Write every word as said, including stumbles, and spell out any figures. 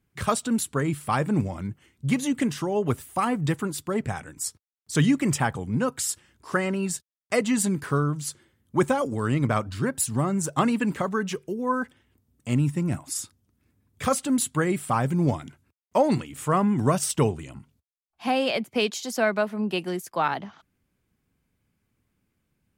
Custom Spray five in one gives you control with five different spray patterns, so you can tackle nooks, crannies, edges, and curves without worrying about drips, runs, uneven coverage, or anything else. Custom Spray five in one. Only from Rust-Oleum. Hey, it's Paige DeSorbo from Giggly Squad.